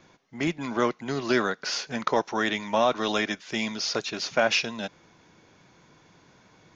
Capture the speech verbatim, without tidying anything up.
Meaden wrote new lyrics incorporating mod-related themes such as fashion and